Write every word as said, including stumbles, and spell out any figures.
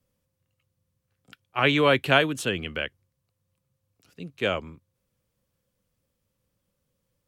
Are you okay with seeing him back? I think um,